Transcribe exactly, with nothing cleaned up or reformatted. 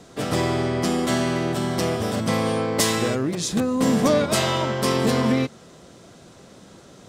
There is hope for all.